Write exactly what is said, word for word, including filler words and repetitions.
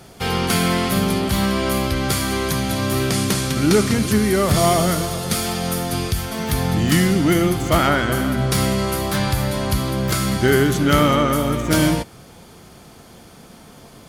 Look into your heart, you will find there's nothing